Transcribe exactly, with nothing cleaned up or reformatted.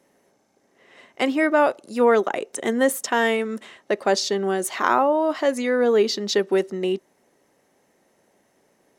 and hear about your light. And this time the question was, how has your relationship with nature